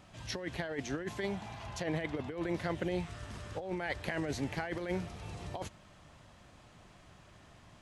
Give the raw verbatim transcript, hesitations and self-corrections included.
Troy Carriage Roofing, Ten Hegler Building Company, All Mac Cameras and Cabling,